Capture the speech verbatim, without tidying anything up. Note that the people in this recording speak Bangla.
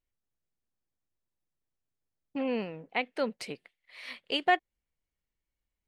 হুম, একদম ঠিক। এইবার